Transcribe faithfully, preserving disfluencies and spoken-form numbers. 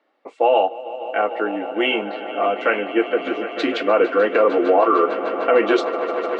a fall after you've weaned, uh, trying to get them to teach them how to drink out of a water. I mean, just